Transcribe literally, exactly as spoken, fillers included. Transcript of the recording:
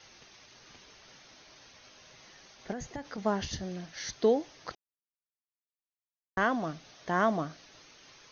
Простоквашино. Что? Кто? Тама, Тама.